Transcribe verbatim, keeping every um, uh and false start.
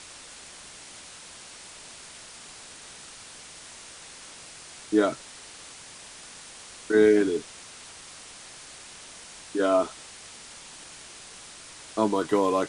Yeah. Really? Yeah. Oh my god, I